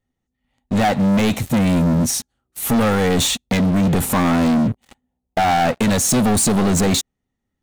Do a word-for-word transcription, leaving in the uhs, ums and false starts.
that make things flourish and redefine uh, in a civil civilization.